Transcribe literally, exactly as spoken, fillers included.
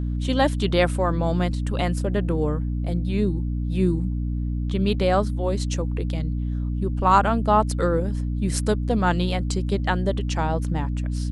She left you there for a moment to answer the door, and you, you, Jimmie Dale's voice choked again. You plot on God's earth, you slip the money and ticket under the child's mattress.